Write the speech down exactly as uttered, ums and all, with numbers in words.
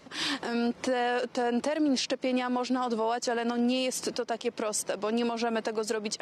Te, ten termin szczepienia można odwołać, ale no nie jest to takie proste, bo nie możemy tego zrobić